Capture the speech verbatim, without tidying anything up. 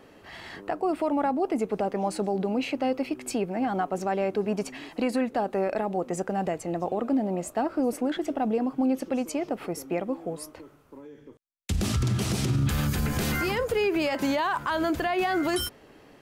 Такую форму работы депутаты Мособлдумы считают эффективной. Она позволяет увидеть результаты работы законодательного органа на местах и услышать о проблемах муниципалитетов из первых уст. Всем привет! Я Анна Троян. Вы